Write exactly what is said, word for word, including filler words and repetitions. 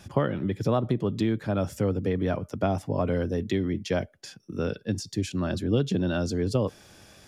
important because a lot of people do kind of throw the baby out with the bathwater. They do reject the institutionalized religion. And as a result,